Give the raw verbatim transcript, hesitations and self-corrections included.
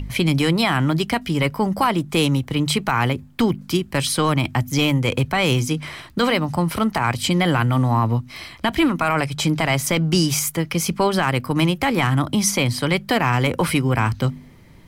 fine di ogni anno, di capire con quali temi principali tutti, persone, aziende e paesi, dovremo confrontarci nell'anno nuovo. La prima parola che ci interessa è beast, che si può usare come in italiano in senso letterale o figurato.